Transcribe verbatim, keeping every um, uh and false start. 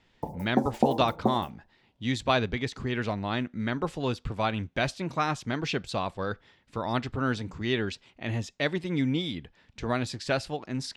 Memberful dot com. Used by the biggest creators online, Memberful is providing best-in-class membership software for entrepreneurs and creators and has everything you need to run a successful and